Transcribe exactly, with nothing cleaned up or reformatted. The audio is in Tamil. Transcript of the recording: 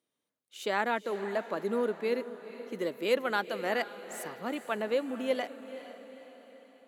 ஷேர் ஆட்டோ உள்ள பதினொரு பேரு, இதுல வேர்வ நாத்தம் வேற, சவாரி பண்ணவே முடியல.